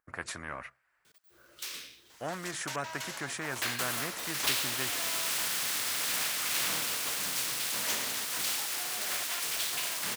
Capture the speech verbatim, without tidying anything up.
kaçınıyor. on bir Şubat'taki köşe yazımda net bir şekilde